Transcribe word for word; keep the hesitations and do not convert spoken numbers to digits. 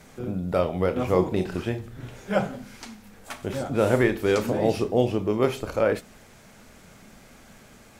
Daarom werden ze ook niet gezien. Ja. Dus ja. Dan heb je het weer van onze, onze bewuste geest.